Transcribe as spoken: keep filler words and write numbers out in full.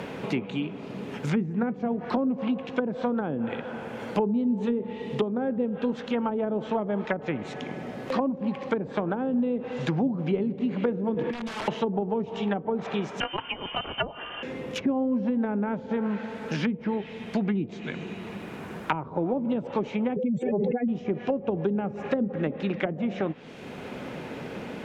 Polityki wyznaczał konflikt personalny pomiędzy Donaldem Tuskiem a Jarosławem Kaczyńskim. Konflikt personalny dwóch wielkich, bez wątpienia, osobowości na polskiej scenie ciąży na naszym życiu publicznym. A Hołownia z Kosiniakiem spotkali się po to, by następne kilkadziesiąt